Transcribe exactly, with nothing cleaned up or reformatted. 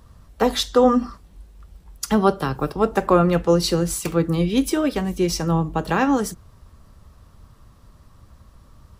Так что вот так вот. Вот такое у меня получилось сегодня видео. Я надеюсь, оно вам понравилось.